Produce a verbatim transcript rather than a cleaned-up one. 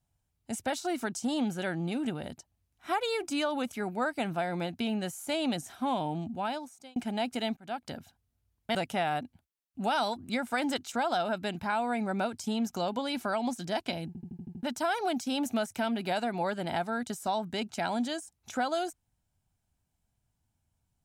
especially for teams that are new to it. How do you deal with your work environment being the same as home while staying connected and productive? The cat. Well, your friends at Trello have been powering remote teams globally for almost a decade. The time when teams must come together more than ever to solve big challenges, Trello's